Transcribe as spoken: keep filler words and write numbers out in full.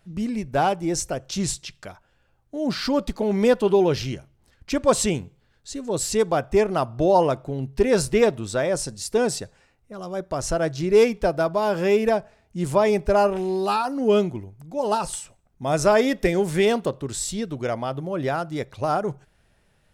probabilidade estatística. Um chute com metodologia. Tipo assim, se você bater na bola com três dedos a essa distância, ela vai passar à direita da barreira e vai entrar lá no ângulo. Golaço! Mas aí tem o vento, a torcida, o gramado molhado e, é claro,